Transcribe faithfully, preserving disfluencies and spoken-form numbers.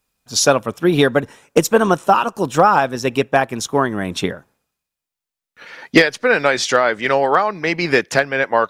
to settle for three here, but it's been a methodical drive as they get back in scoring range here. Yeah, it's been a nice drive. You know, around maybe the ten-minute mark